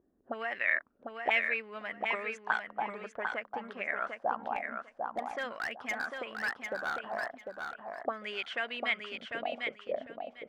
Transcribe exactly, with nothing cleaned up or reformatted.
However, every woman grows up under the protecting care of someone, and so I cannot say much about her. Only it shall be mentioned.